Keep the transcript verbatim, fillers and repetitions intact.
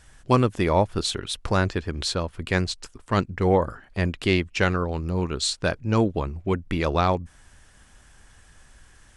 One of the officers planted himself against the front door and gave general notice that no one would be allowed.